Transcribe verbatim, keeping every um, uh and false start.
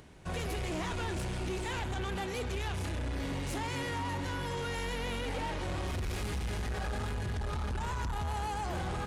Into the heavens, the earth, and underneath the earth. Say, let the wind, oh,